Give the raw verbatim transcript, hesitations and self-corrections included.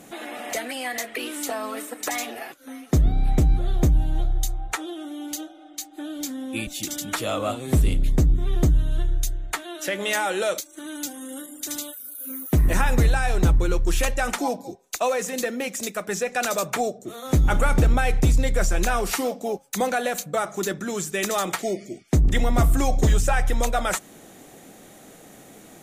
Got me on the beat, so it's a banger. Ichi Java Thick. Check me out, look. A hungry lion, Apollo Pushete and Kuku. Always in the mix, nikapezeka na babuku. I grab the mic, these niggas are now shuku. Monga left back with the blues, they know I'm cuckoo. Dimwe mafluku, Yusaki monga mas